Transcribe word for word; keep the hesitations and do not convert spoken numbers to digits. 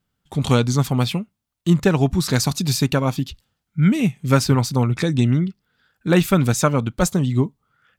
contre la désinformation, Intel repousse la sortie de ses cartes graphiques, mais va se lancer dans le cloud gaming, l'iPhone va servir de passe Navigo,